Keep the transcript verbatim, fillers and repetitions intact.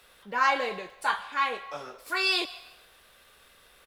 ได้เลยเดี๋ยวจัดให้ฟรี